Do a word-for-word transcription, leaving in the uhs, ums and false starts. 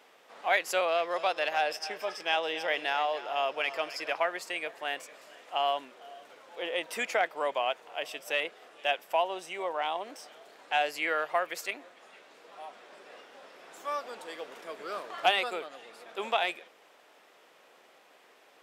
All right, so a robot that has two functionalities right now uh, when it comes to the harvesting of plants. Um, a two-track robot, I should say, that follows you around as you're harvesting. 수학은 저희가 못하고요. 아니 그 음반